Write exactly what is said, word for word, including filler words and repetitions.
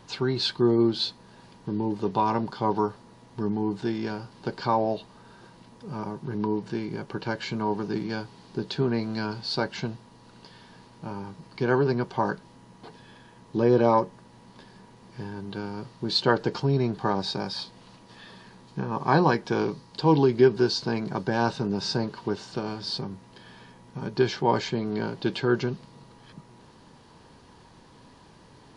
three screws, remove the bottom cover, remove the uh, the cowl, uh, remove the uh, protection over the uh, the tuning uh, section, uh, get everything apart, lay it out, and uh, we start the cleaning process. Now, I like to totally give this thing a bath in the sink with uh, some uh, dishwashing uh, detergent.